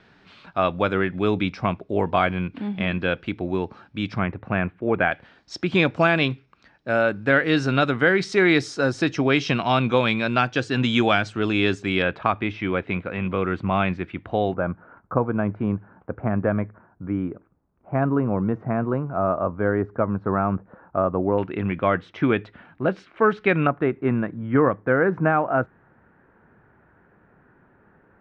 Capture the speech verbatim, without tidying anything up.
uh, whether it will be Trump or Biden, mm-hmm. and uh, people will be trying to plan for that. Speaking of planning, uh, there is another very serious uh, situation ongoing, uh, not just in the U S, really is the uh, top issue, I think, in voters' minds if you poll them. COVID nineteen, the pandemic, the handling or mishandling uh, of various governments around uh, the world in regards to it. Let's first get an update in Europe. There is now a